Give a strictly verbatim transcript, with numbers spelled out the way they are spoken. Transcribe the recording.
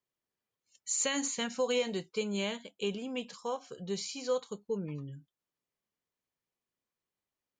Saint-Symphorien-de-Thénières est limitrophe de six autres communes.